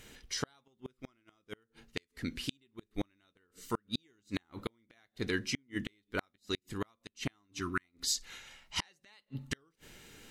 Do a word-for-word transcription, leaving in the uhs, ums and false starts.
traveled with one another. They've competed with one another for years now, going back to their junior days, but obviously throughout the challenger ranks. Has that dearth